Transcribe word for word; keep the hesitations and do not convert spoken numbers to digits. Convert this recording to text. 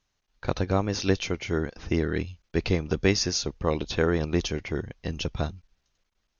Katagami's literature theory became the basis of proletarian literature in Japan.